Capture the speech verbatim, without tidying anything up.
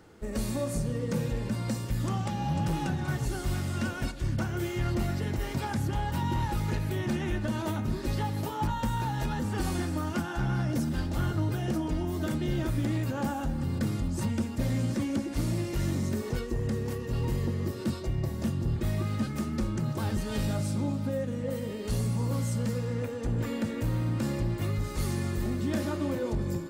Você, oh, mas a minha modificação preferida já foi, mas não é mais a número um da minha vida. Se tem que dizer, mas eu já superei você. Um dia já doeu,